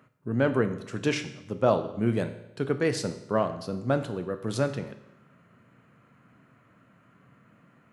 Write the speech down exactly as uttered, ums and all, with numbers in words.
Remembering the tradition of the Bell of Mugen, took a basin of bronze and mentally representing it.